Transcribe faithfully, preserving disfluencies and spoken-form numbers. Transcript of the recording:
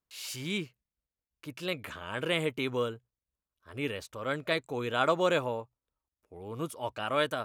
शी, कितलें घाण रे हें टेबल. आनी रेस्टॉरंट काय कोयराडो बो रे हो. पळोवनूच ओंकारो येता.